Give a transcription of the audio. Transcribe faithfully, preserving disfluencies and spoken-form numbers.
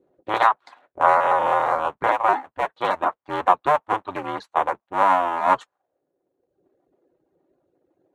Mira, ehm, per per chiederti dal tuo punto di vista, dal tuo